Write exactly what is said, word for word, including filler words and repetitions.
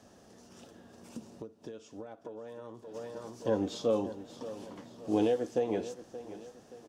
with this wrap around, and so when everything is